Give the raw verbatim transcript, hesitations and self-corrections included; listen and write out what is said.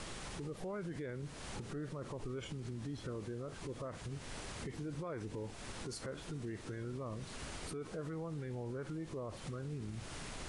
But before I begin to prove my propositions in detailed geometrical fashion, it is advisable to sketch them briefly in advance, so that everyone may more readily grasp my meaning.